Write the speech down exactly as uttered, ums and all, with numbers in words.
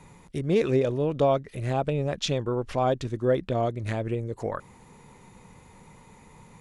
Immediately, a little dog inhabiting that chamber replied to the great dog inhabiting the court.